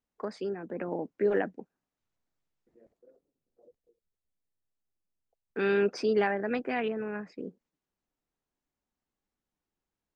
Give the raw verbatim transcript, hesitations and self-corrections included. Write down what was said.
cocina, pero piola, po. Mm, sí, la verdad me quedaría en una así.